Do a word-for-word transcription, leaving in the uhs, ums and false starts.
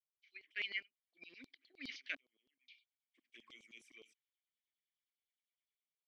fui aprendendo muito com isso, cara. Tem coisas nesse lance